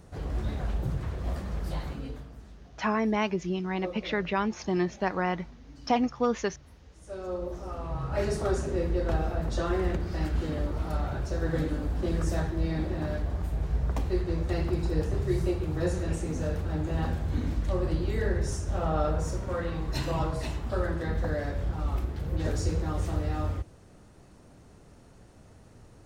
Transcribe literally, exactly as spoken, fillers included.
Time magazine ran a picture of John Stennis that read, Technical Assistant. So uh, I just wanted to give a, a giant thank you uh, to everybody who came this afternoon, and a big, big thank you to the three thinking residencies that I met over the years, uh, supporting Bob's program director at um, New York State Council on the Out.